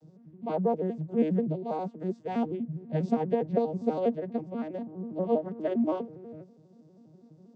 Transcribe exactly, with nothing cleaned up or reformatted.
My brother is grieving the loss of his family and shot dead Joel Salinger confinement for over ten months.